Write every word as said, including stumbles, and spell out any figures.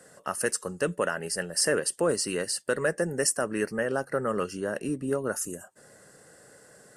a fets contemporanis en les seves poesies permeten d'establir-ne la cronologia i biografia.